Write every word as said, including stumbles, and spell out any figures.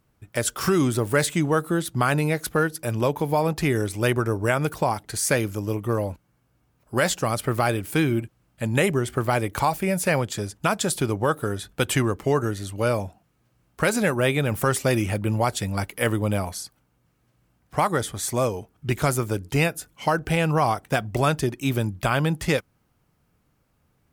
as crews of rescue workers, mining experts, and local volunteers labored around the clock to save the little girl. Restaurants provided food, and neighbors provided coffee and sandwiches, not just to the workers, but to reporters as well. President Reagan and First Lady had been watching like everyone else. Progress was slow because of the dense, hard-pan rock that blunted even diamond-tipped